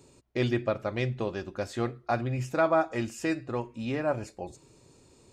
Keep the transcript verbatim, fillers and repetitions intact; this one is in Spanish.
El Departamento de Educación administraba el centro y era responsable